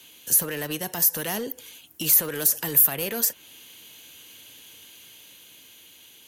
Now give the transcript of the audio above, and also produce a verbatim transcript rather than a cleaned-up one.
sobre la vida pastoral y sobre los alfareros.